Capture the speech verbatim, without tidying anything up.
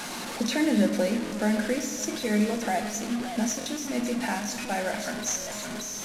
Alternatively, for increased security or privacy, messages may be passed by reference.